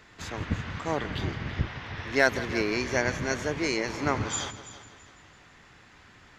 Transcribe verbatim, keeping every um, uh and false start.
Są korki. Wiatr wieje i zaraz nas zawieje znowuż.